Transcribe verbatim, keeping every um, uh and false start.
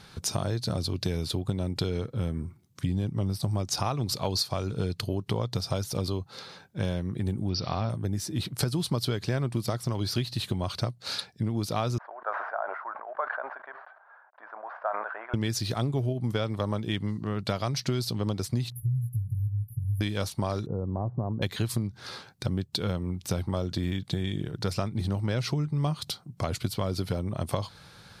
Zeit, also der sogenannte, ähm, wie nennt man das nochmal, Zahlungsausfall äh, droht dort. Das heißt also ähm, in den U S A, wenn ich ich versuche es mal zu erklären und du sagst dann, ob ich es richtig gemacht habe. In den U S A ist es so, dass es ja eine Schuldenobergrenze gibt. Diese muss dann regelmäßig angehoben werden, weil man eben äh, daran stößt, und wenn man das nicht, erstmal äh, Maßnahmen ergriffen, damit, ähm, sag ich mal, die, die, das Land nicht noch mehr Schulden macht. Beispielsweise werden einfach